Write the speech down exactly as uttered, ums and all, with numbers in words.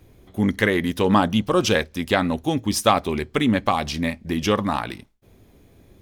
alcun credito, ma di progetti che hanno conquistato le prime pagine dei giornali.